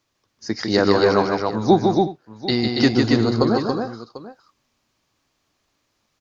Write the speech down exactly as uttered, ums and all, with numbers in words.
s'écria alors la légende. Vous, vous, vous, vous, et qu'est devenu votre mère?